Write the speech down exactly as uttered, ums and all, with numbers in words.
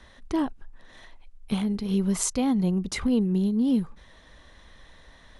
up, and he was standing between me and you.